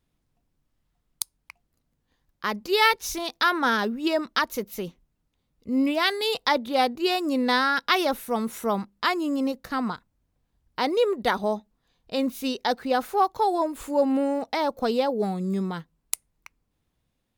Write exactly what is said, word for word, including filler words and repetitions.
Adeɛ akye ama wiem atete. Nnua ne aduradeɛ nyinaa ayɛ frɔmfrɔm anyinyin kama. Anim da hɔ, enti akuafoɔ kɔ wɔn mfuo mu rekɔyɛ wɔn nnwuma.